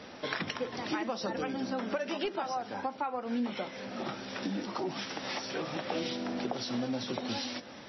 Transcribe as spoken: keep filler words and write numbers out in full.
¿Qué pasa, ¿Pero qué, qué pasa? Por favor, por favor, un minuto. ¿Cómo? ¿Qué pasó? No me asustes.